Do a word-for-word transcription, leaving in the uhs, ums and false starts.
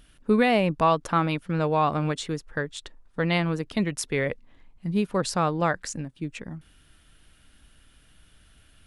"Hooray!" bawled Tommy from the wall on which he was perched, for Nan was a kindred spirit, and he foresaw larks in the future.